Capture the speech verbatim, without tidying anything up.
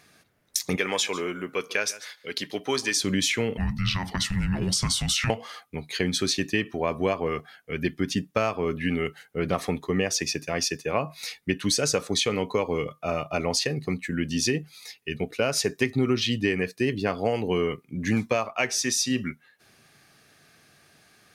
également sur le, le podcast, euh, qui propose des solutions. Euh, déjà, version numéro cinq cent sur. Donc, créer une société pour avoir euh, des petites parts euh, d'une euh, d'un fonds de commerce, et cetera, et cetera. Mais tout ça, ça fonctionne encore euh, à, à l'ancienne, comme tu le disais. Et donc là, cette technologie des N F T vient rendre, euh, d'une part, accessible